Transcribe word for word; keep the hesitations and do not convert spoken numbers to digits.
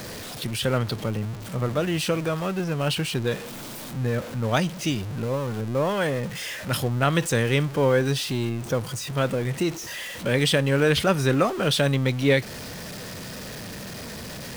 כאילו של המטופלים. אבל בא לי לשאול גם עוד איזה משהו שזה נורא איטי, לא, זה לא, אנחנו אמנם מציירים פה איזושהי, טוב, חשיפה הדרגתית, ברגע שאני עולה לשלב זה לא אומר שאני מגיע